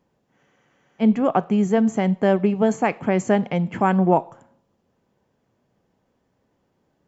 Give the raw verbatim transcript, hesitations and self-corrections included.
Andrew Autism Centre Riverside Crescent and Chuan Walk